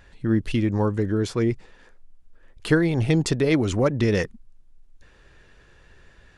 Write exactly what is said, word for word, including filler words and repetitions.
he repeated more vigorously. Carrying him today was what did it.